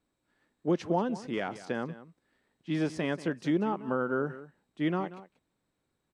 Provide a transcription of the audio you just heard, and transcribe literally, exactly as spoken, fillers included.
Which ones? He asked him. Jesus answered, do not murder, do not